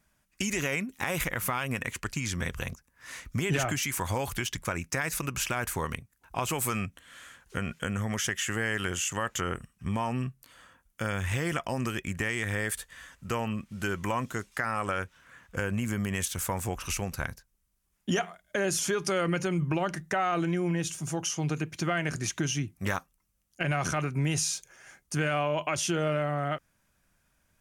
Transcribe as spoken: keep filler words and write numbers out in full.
iedereen eigen ervaring en expertise meebrengt. Meer discussie ja. verhoogt dus de kwaliteit van de besluitvorming. Alsof een, een, een homoseksuele zwarte man uh, hele andere ideeën heeft dan de blanke, kale uh, nieuwe minister van Volksgezondheid. Ja, het is veel te, met een blanke, kale nieuwe minister van Volksgezondheid heb je te weinig discussie. Ja. En dan gaat het mis. Terwijl als je